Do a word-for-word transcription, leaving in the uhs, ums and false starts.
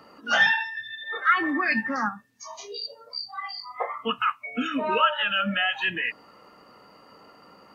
I'm Word Girl. Wow, what an imagination.